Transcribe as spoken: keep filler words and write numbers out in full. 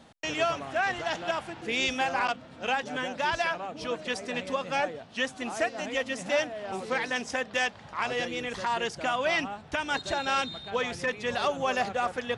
اليوم ثاني الاهداف في ملعب راج منقالة. شوف جستن توغل، جستن سدد يا جستن، وفعلا سدد على يمين الحارس كاوين تاماتشانان ويسجل اول اهداف اللقاء.